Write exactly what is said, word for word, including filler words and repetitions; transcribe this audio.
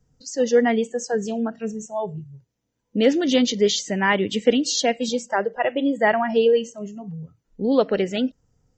seus jornalistas faziam uma transmissão ao vivo. Mesmo diante deste cenário, diferentes chefes de Estado parabenizaram a reeleição de Noboa. Lula, por exemplo,